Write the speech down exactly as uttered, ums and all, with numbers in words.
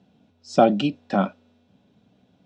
sagita